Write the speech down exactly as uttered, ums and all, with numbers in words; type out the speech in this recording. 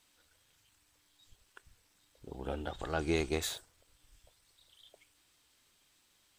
Mudah-mudahan dapat lagi ya guys.